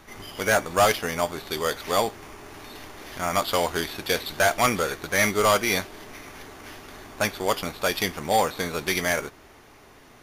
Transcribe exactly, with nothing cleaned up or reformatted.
without the rotor in obviously works well. Uh, I'm not sure who suggested that one, but it's a damn good idea. Thanks for watching and stay tuned for more as soon as I dig him out of it.